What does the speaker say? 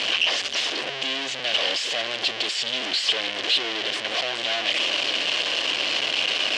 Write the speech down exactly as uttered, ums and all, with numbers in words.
These metals fell into disuse during the period of Napoleonic